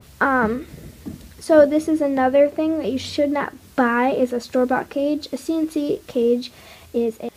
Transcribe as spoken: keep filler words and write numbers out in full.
Um, so this is another thing that you should not buy is a store-bought cage. A C N C cage is a